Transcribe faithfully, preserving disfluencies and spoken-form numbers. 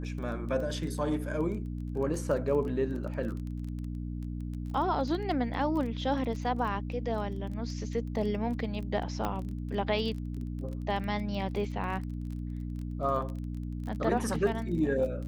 مش ما بدأش يصيف قوي، هو لسه الجو بالليل حلو. اه اظن من اول شهر سبعة كده ولا نص ستة اللي ممكن يبدأ صعب لغاية تمانية تسعة. اه انت طب انت رحت فعلا؟ سافرتي